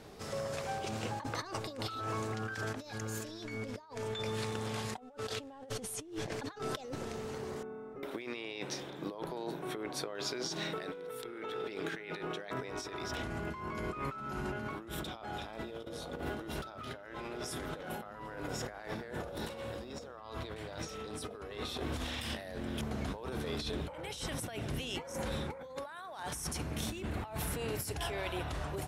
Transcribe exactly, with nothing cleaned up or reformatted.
A pumpkin came. The seed, the yolk. And what came out of the seed? A pumpkin. We need local food sources and food being created directly in cities. Rooftop patios, rooftop gardens, we've got a farmer in the sky here. And these are all giving us inspiration and motivation. Initiatives like these will allow us to keep our food security with